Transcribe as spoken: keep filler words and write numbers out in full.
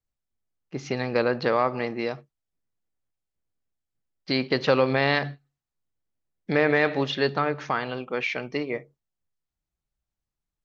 किसी ने गलत जवाब नहीं दिया। ठीक है, चलो मैं मैं मैं पूछ लेता हूँ एक फाइनल क्वेश्चन, ठीक है।